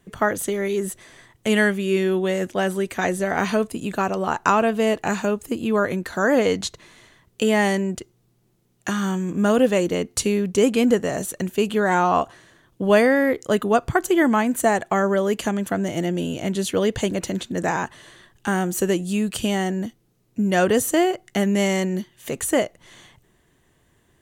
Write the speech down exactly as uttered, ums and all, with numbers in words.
part series interview with Leslie Kaiser. I hope that you got a lot out of it. I hope that you are encouraged and um, motivated to dig into this and figure out where, like, what parts of your mindset are really coming from the enemy, and just really paying attention to that um, so that you can notice it and then fix it.